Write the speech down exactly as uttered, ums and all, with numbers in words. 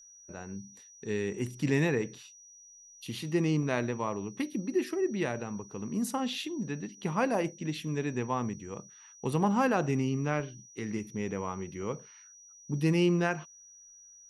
e, etkilenerek çeşitli deneyimlerle var olur. Peki bir de şöyle bir yerden bakalım. İnsan şimdi de dedi ki hala etkileşimlere devam ediyor. O zaman hala deneyimler elde etmeye devam ediyor. Bu deneyimler